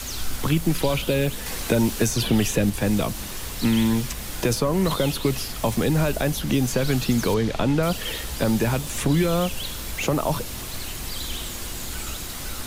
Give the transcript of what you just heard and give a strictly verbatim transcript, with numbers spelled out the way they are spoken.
Briten vorstelle, dann ist es für mich Sam Fender. Der Song, noch ganz kurz auf den Inhalt einzugehen, seventeen Going Under, ähm, der hat früher schon auch